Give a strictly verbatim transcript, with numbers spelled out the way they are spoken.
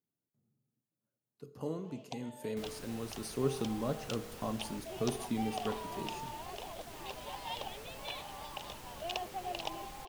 The poem became famous and was the source of much of Thomson's posthumous reputation.